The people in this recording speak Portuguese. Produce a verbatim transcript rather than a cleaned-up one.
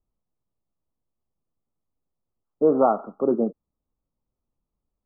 Exato, por exemplo.